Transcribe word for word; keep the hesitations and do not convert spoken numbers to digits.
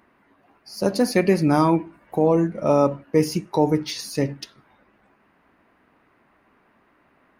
Such a set is now called a Pesicovitch set.